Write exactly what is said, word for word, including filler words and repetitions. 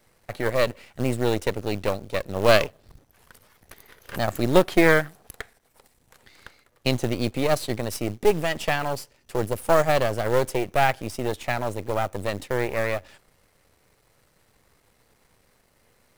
back of your head, and these really typically don't get in the way. Now, if we look here into the E P S, you're going to see big vent channels towards the forehead. As I rotate back, you see those channels that go out the venturi area.